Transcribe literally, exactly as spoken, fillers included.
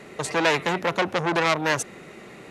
असलेला एकही प्रकल्प होऊ देणार नाही